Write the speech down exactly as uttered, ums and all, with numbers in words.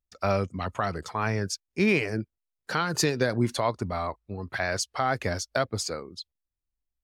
of my private clients and content that we've talked about on past podcast episodes.